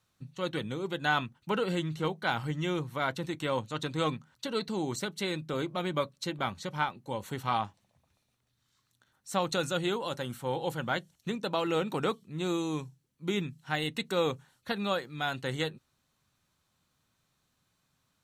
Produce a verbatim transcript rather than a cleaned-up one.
cho đội tuyển nữ Việt Nam với đội hình thiếu cả Huỳnh Như và Trần Thị Kiều do chấn thương, trước đối thủ xếp trên tới ba mươi bậc trên bảng xếp hạng của FIFA. Sau trận giao hữu ở thành phố Offenbach, những tờ báo lớn của Đức như Bild hay Kicker khen ngợi màn thể hiện